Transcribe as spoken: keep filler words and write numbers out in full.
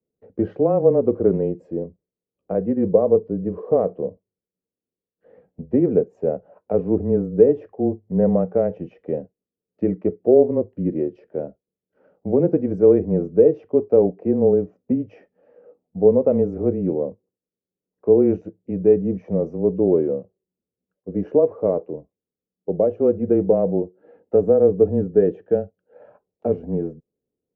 Пішла вона до криниці, а дід і баба тоді в хату. Дивляться, аж у гніздечку нема качечки, тільки повно пір'ячка. Вони тоді взяли гніздечко та укинули в піч, бо воно там і згоріло. Коли ж іде дівчина з водою, війшла в хату, побачила діда й бабу, та зараз до гніздечка, аж гніздечко